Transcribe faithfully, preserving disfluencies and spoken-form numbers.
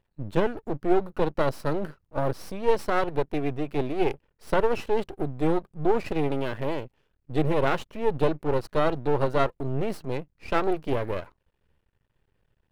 जन उपयोगकर्ता संघ और सी एस आर गतिविधि के लिए सर्वश्रेष्ठ उद्योग दो श्रेणियां हैं, जिन्हें राष्ट्रीय जल पुरस्कार दो हज़ार उन्नीस में शामिल किया गया।